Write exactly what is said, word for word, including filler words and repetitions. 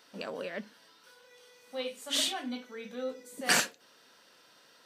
I get weird. Wait, somebody on Nick Reboot said